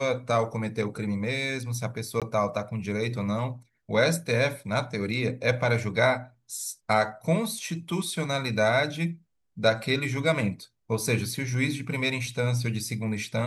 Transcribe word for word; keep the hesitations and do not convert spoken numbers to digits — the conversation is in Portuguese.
tal cometeu o crime mesmo, se a pessoa tal está com direito ou não. O S T F, na teoria, é para julgar s- a constitucionalidade daquele julgamento. Ou seja, se o juiz de primeira instância ou de segunda instância